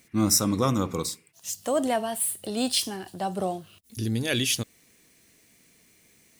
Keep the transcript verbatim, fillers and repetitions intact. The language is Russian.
Ну, а самый главный вопрос. Что для вас лично добро? Для меня лично